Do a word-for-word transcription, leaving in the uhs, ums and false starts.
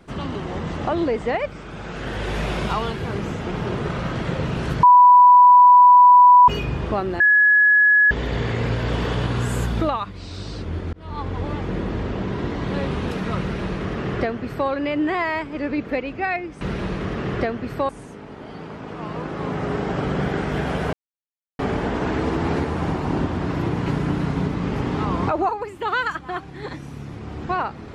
A lizard? I want to come. Go on then. Splosh. Don't be falling in there. It'll be pretty gross. Don't be falling. Oh, what was that? What?